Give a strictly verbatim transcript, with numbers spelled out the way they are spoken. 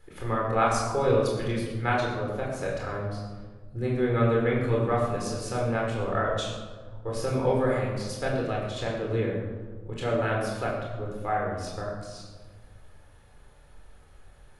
from our glass coils produced magical effects at times, lingering on the wrinkled roughness of some natural arch, or some overhang suspended like a chandelier, which our lamps flecked with fiery sparks.